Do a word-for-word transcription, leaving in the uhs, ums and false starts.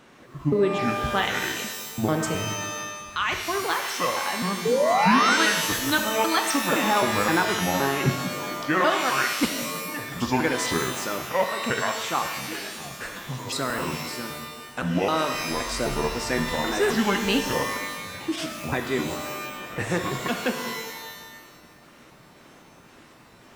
Who would you play? Monty. I play Alexa. No, Alexa for help. And that was mine. Get over it. Just look at it, so. Okay. Shock. Sorry. And love Alexa at the same time. Do you like me? I do.